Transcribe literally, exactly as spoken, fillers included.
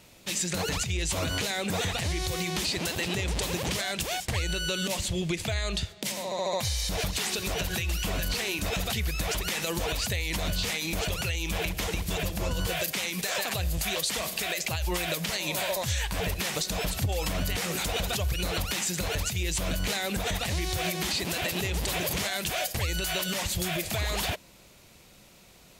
Faces like the tears on a clown. Everybody wishing that they lived on the ground, praying that the lost will be found. Oh, just another link in the chain, keeping things together or staying unchanged. Don't blame anybody for the world of the game. That life will feel stuck and it's like we're in the rain, and it never stops pouring down, dropping on our faces like the tears on a clown. Everybody wishing that they lived on the ground, praying that the lost will be found.